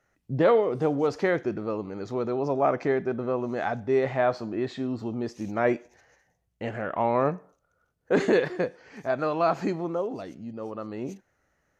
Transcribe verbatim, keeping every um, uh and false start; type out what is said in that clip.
there were, there was character development as well. There was a lot of character development. I did have some issues with Misty Knight and her arm. I know a lot of people know, like, you know what I mean?